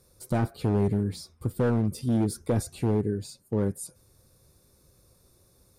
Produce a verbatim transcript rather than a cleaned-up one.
staff curators preferring to use guest curators for its